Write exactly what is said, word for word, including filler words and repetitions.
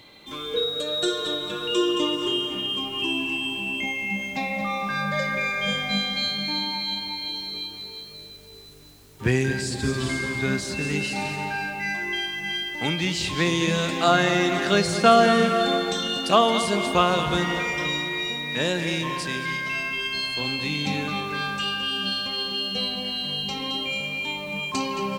Wärst du das Licht und ich wär ein Kristall, tausend Farben erhielt ich von dir.